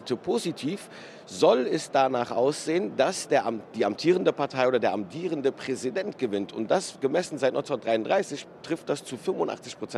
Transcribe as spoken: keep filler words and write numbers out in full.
So positiv soll es danach aussehen, dass der, die amtierende Partei oder der amtierende Präsident gewinnt. Und das gemessen seit neunzehnhundertdreiunddreißig trifft das zu fünfundachtzig Prozent.